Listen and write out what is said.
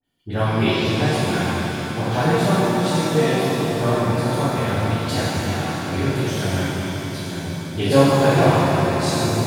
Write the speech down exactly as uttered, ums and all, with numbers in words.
이런 게 있긴 하지만 뭐 다른 시험 시대에서도 그런 사소한 에러는 있지 않느냐 뭐 이렇게 주장을 지금 예전부터 해왔는데 지금도